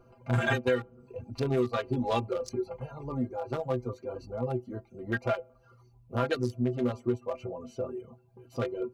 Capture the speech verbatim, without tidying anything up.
And there, Jimmy was like, he loved us. He was like, man, I love you guys. I don't like those guys, and I like your your type. Now I got this Mickey Mouse wristwatch I want to sell you. It's like a